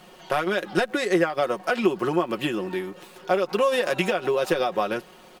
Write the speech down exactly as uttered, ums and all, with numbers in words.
ဒါပေမဲ့လက်တွေ့အရာကတော့အဲ့လိုဘယ်လိုမှမပြည့်စုံသေးဘူးအဲ့တော့သူတို့ရဲ့အဓိကလိုအပ်ချက်ကဘာလဲ